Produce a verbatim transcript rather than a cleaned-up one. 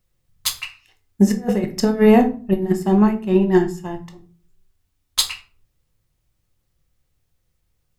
Ziwa Victoria lina samaki aina ya sato.